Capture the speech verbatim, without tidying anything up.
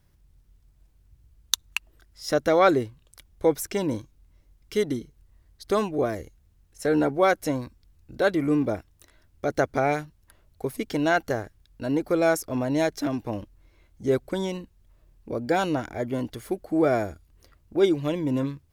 Shatta Wale, Pop Skinny, Kiddy, Stonebwoy, Selena Boateng, Daddy Lumba, Patapaa, Kofi Kinata na Nicholas Omania Champon ye kunyin wa Ghana adwentofo kuo a woyi hon minim